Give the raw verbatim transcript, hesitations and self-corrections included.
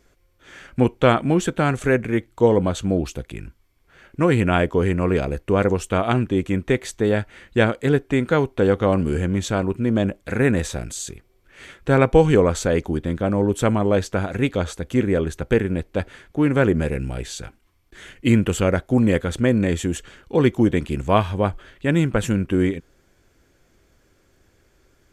Mutta muistetaan Fredrik kolmas muustakin. Noihin aikoihin oli alettu arvostaa antiikin tekstejä ja elettiin kautta, joka on myöhemmin saanut nimen renessanssi. Täällä Pohjolassa ei kuitenkaan ollut samanlaista rikasta kirjallista perinnettä kuin Välimeren maissa. Into saada kunniakas menneisyys oli kuitenkin vahva ja niinpä syntyi